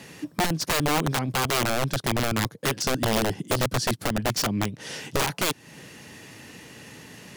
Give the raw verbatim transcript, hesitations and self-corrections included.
Man skal nu engang bare være løgn, det skal man nok altid i, i lige præcis Premier League sammenhæng. Jeg kan